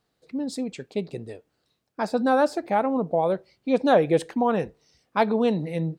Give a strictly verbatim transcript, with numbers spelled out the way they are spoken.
come in and see what your kid can do. I said, no, that's okay. I don't want to bother. He goes, no. He goes, come on in. I go in, and